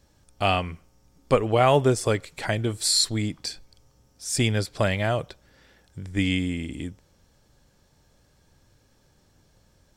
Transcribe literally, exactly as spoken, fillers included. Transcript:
Um, but while this like kind of sweet scene is playing out, the